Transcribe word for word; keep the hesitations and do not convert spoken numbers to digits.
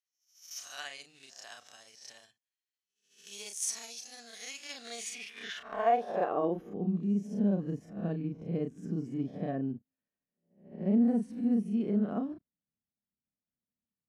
freien Mitarbeiter. Wir zeichnen regelmäßig Gespräche auf, um die Servicequalität zu sichern. Wenn das für Sie in Ordnung